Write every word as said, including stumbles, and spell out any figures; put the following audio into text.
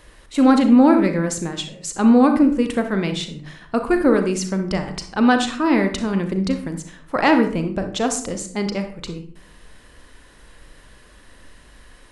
She wanted more vigorous measures, a more complete reformation, a quicker release from debt, a much higher tone of indifference for everything but justice and equity.